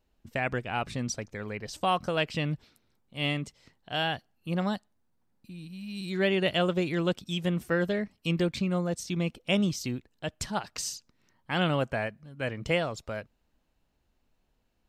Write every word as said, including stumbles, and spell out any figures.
fabric options like their latest fall collection. And uh, you know what? You ready to elevate your look even further? Indochino lets you make any suit a tux. I don't know what that, that entails, but